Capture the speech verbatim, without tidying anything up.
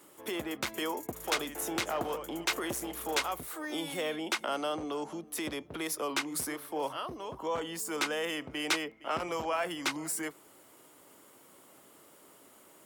Pay the bill for the thing I was impressing for. I'm free in heaven, and I know who take the place of Lucifer. I don't know. God used to let him be in it. I don't know why he Lucifer.